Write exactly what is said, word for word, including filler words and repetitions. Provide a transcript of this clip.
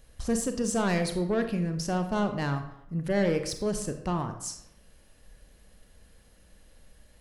Implicit desires were working themselves out now in very explicit thoughts.